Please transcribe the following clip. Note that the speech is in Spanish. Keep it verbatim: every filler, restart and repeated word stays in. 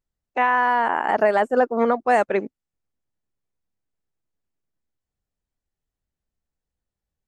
Ah, arreglárselo como uno pueda, primo.